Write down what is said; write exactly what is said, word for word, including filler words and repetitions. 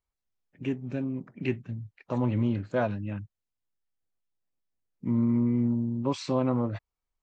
جدا جدا، طعمه جميل فعلا يعني. مم، بص، هو انا ما